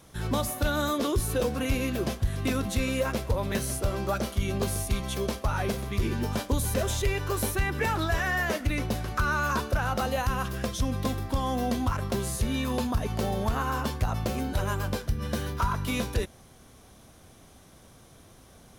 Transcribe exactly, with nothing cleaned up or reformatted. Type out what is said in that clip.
mostrando o seu brilho, e o dia começando aqui no sítio pai e filho. O seu Chico sempre alegre a trabalhar, junto com o Marcos e o Maicon a capinar. Aqui tem